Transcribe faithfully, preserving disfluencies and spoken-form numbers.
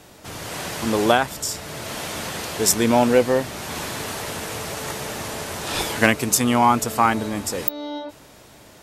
On the left is Limon River. We're going to continue on to find an intake.